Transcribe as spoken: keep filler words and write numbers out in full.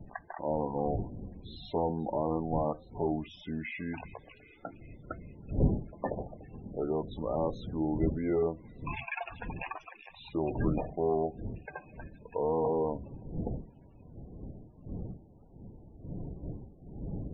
I don't know, some unlactose sushi. I got some Ascolibia, still pretty full. Uh,